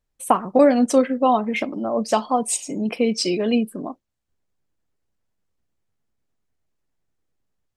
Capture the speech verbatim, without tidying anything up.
法国人的做事方法是什么呢？我比较好奇，你可以举一个例子吗？